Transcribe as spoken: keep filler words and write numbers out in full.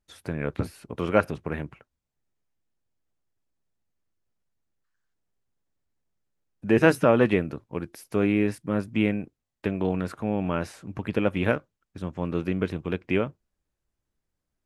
sostener otros, otros gastos, por ejemplo. De esas estaba leyendo. Ahorita estoy, es más bien, tengo unas como más, un poquito a la fija, que son fondos de inversión colectiva.